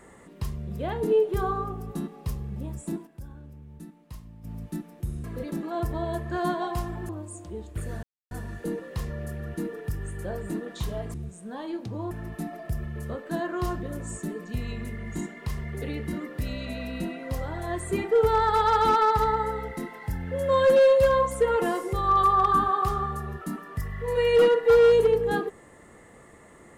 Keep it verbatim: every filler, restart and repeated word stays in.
Я ее не слыхал, хрипловатого свежца стал звучать, знаю, год, покоробился диск, притупилась игла, но ее все равно мы любили, как